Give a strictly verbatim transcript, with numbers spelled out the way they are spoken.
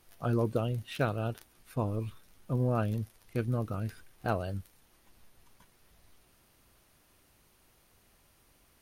aelodau siarad ffordd ymlaen cefnogaeth Elen.